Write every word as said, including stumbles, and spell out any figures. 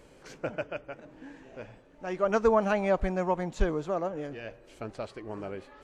Now you've got another one hanging up in the Robin two as well, haven't you? Yeah, fantastic one that is.